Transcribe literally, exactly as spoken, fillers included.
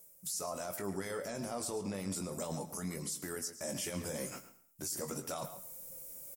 Sought after, rare, and household names in the realm of premium spirits and champagne. Discover the top